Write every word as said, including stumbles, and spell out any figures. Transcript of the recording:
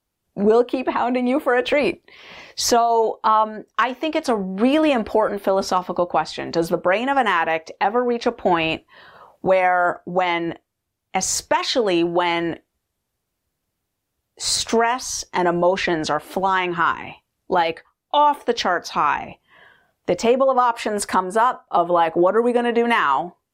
we'll keep hounding you for a treat. So um, I think it's a really important philosophical question. Does the brain of an addict ever reach a point where when, especially when stress and emotions are flying high, like off the charts high, the table of options comes up of like, what are we going to do now?